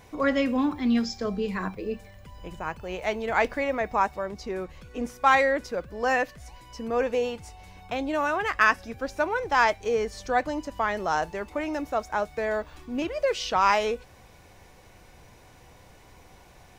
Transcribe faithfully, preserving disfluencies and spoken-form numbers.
or they won't, and you'll still be happy. Exactly. And, you know, I created my platform to inspire, to uplift, to motivate. And, you know, I want to ask you, for someone that is struggling to find love, they're putting themselves out there, maybe they're shy,